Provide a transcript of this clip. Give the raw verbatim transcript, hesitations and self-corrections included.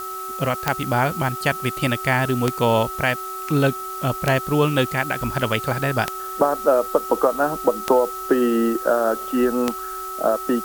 រដ្ឋាភិបាលបានចាត់វិធានការឬមួយក៏ប្រែលើកប្រែប្រួលនៅការដាក់កំហិតអ្វីខ្លះដែរបាទបាទពិតប្រាកដណាស់បន្ទាប់ពីជាងពី